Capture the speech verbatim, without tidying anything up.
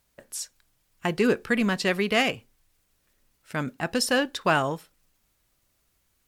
I do it pretty much every day. From episode twelve,